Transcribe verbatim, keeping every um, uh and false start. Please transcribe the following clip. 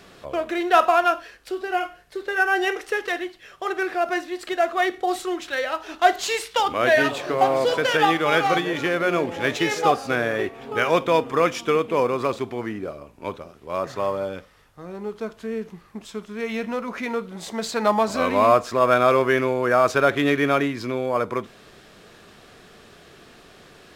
Ale... Grinda pána, co teda, co teda na něm chcete, teď on byl chlapec vždycky takový poslušnej a, a čistotnej. Matičko, přece teda nikdo netvrdí, že je venouš nečistotnej. Jde o to, proč to do toho rozhlasu povídal. No tak, Václave. Ale no tak to je, co to je jednoduchý, no jsme se namazali. A Václave, na rovinu, já se taky někdy nalíznu, ale pro...